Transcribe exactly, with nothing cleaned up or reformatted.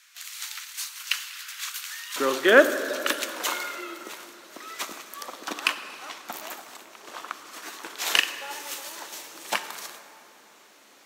Girls good?